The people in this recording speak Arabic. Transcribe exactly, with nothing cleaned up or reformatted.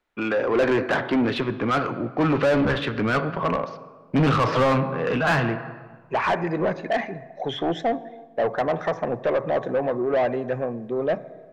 ال- ولجنه التحكيم نشفت الدماغ وكله فاهم نشف دماغه، فخلاص مين الخسران؟ الاهلي لحد دلوقتي الاهلي، خصوصا لو كمان خصموا الثلاث نقط اللي هم بيقولوا عليه ده هم دول